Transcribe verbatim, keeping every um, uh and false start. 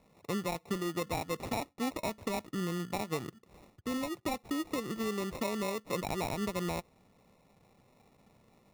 Unser Kollege David Hofbuch erklärt Ihnen warum. Den Link dazu finden Sie in den Shownotes und alle anderen Nachrichten.